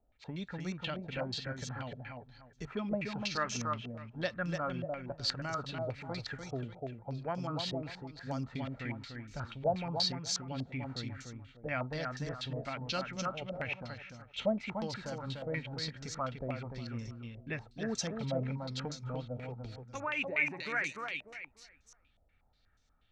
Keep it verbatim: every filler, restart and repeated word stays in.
So you can so reach out to those who can help. help. If your mates are struggling, struggling, let them know that the Samaritans are free to call on one one six, one two three. That's one one six, one two three. They are there to listen about judgment or pressure, twenty-four seven, three hundred sixty-five days of the year. Let's all take a moment to talk more than football. Away days are great.